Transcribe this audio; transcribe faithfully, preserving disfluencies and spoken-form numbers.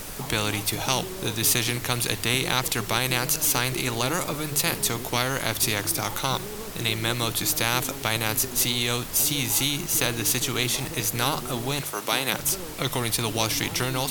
ability to help. The decision comes a day after Binance signed a letter of intent to acquire F T X dot com. In a memo to staff, Binance C E O C Z said the situation is not a win for Binance. According to the Wall Street Journal,